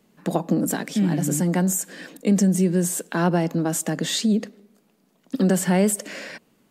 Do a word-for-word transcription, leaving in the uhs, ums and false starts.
Brocken, sag ich mal. Mhm. Das ist ein ganz intensives Arbeiten, was da geschieht. Und das heißt,